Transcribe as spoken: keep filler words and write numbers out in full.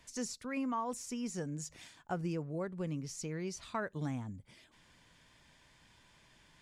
to stream all seasons of the award-winning series Heartland.